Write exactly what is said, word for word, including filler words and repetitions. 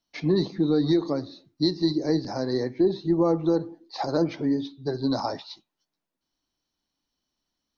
Шәнызқьҩыла иҟаз, иҵегьы аизҳара иаҿыз иуаажәлар цҳаражәҳәаҩыс дырзынаҳашьҭит.